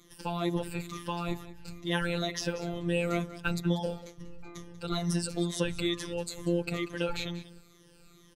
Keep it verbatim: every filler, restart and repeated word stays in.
five or fifty-five, the Arri Alexa or mirror, and more. The lens is also geared towards four K production.